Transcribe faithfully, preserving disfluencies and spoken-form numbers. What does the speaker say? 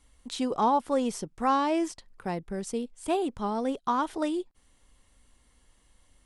"Aren't you awfully surprised?" cried Percy. "Say, Polly, awfully."